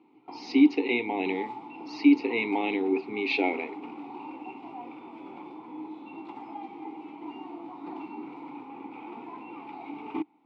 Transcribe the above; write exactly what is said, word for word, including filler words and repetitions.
C to A minor, C to A minor with me shouting.